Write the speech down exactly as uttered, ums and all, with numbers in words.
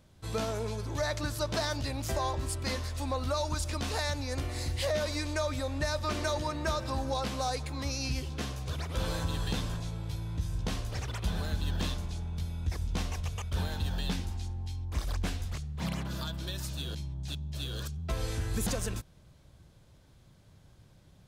Burn with reckless abandon, fault and spit for my lowest companion. Hell, you know you'll never know another one like me. Where have you been? Where have you been? Where have you been? I've missed you. This doesn't